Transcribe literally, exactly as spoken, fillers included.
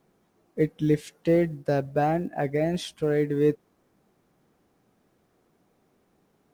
It lifted the ban against trade with